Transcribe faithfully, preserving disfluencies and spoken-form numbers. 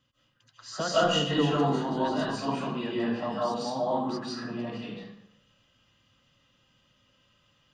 Such digital tools as social media can help small groups communicate.